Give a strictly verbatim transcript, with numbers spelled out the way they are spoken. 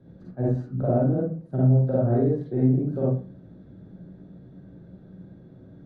has garnered some of the highest ratings of